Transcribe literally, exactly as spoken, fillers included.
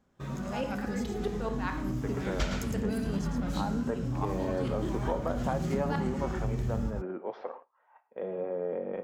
Right? Because you just go back and the moon was supposed to عندك الأصدقاء بقى ساعات بياخدوا يوم الخميس ده من الأسرة.